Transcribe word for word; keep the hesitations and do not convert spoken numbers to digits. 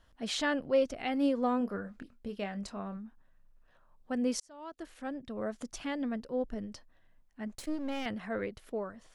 "I shan't wait any longer," began Tom, when they saw the front door of the tenement opened, and two men hurried forth.